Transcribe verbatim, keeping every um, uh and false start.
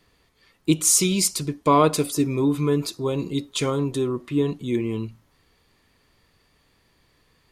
It ceased to be part of the movement when it joined the European Union.